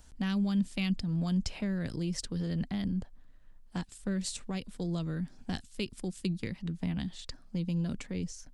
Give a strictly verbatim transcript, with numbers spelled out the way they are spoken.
Now one phantom, one terror at least was at an end. That first rightful lover, that fateful figure had vanished, leaving no trace.